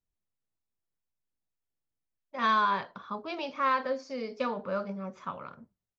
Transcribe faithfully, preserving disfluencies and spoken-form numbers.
那好闺蜜她都是叫我不要跟她吵了。